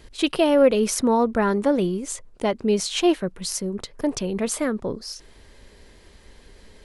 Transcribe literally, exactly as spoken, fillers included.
She carried a small brown valise that Miss Schaefer presumed contained her samples.